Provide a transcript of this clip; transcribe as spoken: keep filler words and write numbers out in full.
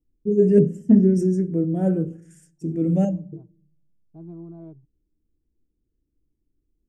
Yo, yo soy súper malo, súper malo. Lánzame una, a ver.